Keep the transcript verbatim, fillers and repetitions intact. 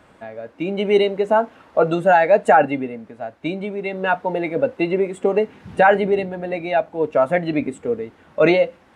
आएगा तीन G B RAM के साथ और दूसरा आएगा चार जी बी रैम के साथ। तीन जी बी रैम में आपको मिलेगी बत्तीस जी बी की स्टोरेज, चार जी बी रैम में मिलेगी आपको चौंसठ जी बी की स्टोरेज। और ये